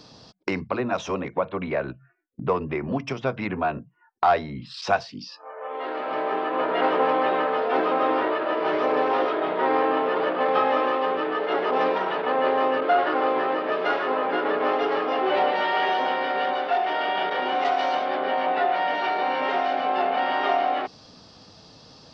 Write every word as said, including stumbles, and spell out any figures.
en plena zona ecuatorial, donde muchos afirman hay sasis.